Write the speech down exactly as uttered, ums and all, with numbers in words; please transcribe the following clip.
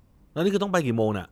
แล้วนี่คือต้องไปกี่โมงเนี่ย